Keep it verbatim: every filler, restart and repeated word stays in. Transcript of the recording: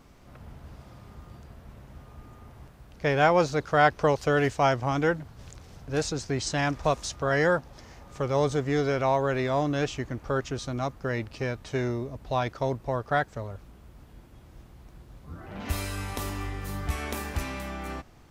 Okay, that was the Crack Pro thirty-five hundred. This is the Sandpup sprayer. For those of you that already own this, you can purchase an upgrade kit to apply Code Pour crack filler.